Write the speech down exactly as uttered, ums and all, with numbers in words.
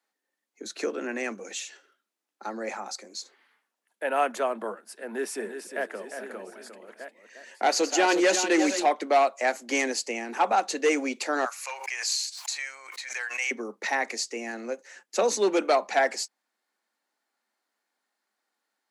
He was killed in an ambush. I'm Ray Hoskins. And I'm John Burns, and this is, this is Echo. This Echo. Is Echo. Okay. All right, so John, yesterday we talked about Afghanistan. How about today we turn our focus to, to their neighbor, Pakistan? Let, tell us a little bit about Pakistan.